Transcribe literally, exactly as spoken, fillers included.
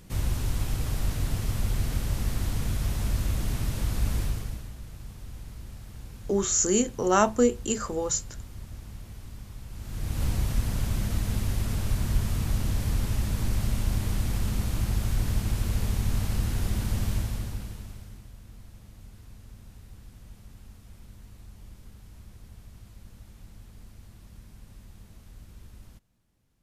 Усы, лапы и хвост.